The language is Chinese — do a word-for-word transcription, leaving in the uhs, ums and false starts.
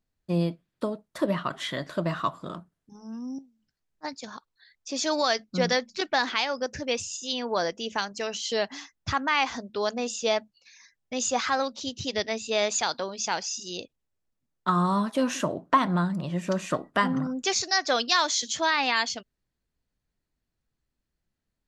嗯，都特别好吃，特别好喝。嗯，那就好。其实我觉得嗯日本还有个特别吸引我的地方，就是它卖很多那些那些 Hello Kitty 的那些小东小西，哦，就是手办吗？你是说手办吗？嗯，就是那种钥匙串呀什么。